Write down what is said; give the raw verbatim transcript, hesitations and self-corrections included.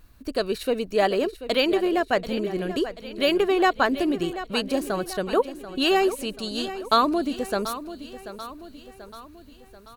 సాంకేతిక విశ్వవిద్యాలయం రెండువేల పద్దెనిమిది నుండి రెండువేల పంతొమ్మిది విద్యా సంవత్సరంలో ఏఐసిటిఈ ఆమోదిత సంస్థ